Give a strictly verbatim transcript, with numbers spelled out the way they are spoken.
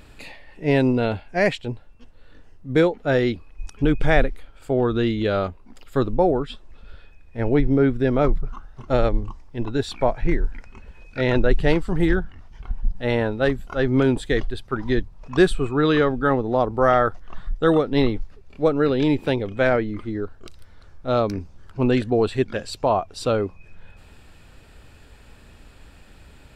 in uh, Ashton built a new paddock for the uh, for the boars, and we've moved them over um, into this spot here. And they came from here, and they've they've moonscaped this pretty good. This was really overgrown with a lot of briar. There wasn't any wasn't really anything of value here um, when these boys hit that spot. So